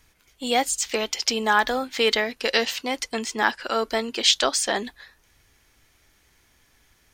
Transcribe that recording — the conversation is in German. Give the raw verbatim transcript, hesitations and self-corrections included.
Jetzt wird die Nadel wieder geöffnet und nach oben gestoßen.